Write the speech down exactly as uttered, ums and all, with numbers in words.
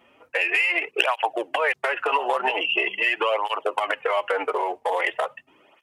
Pe zi le-am făcut băi, vezi că nu vor nimic. Ei doar vor să facă ceva pentru comunitate.